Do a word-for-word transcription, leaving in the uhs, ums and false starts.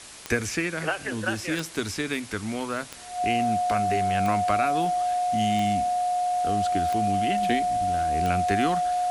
Tercera, gracias, nos gracias. decías, tercera intermoda en pandemia, no han parado y sabemos que les fue muy bien, sí. la, en la anterior.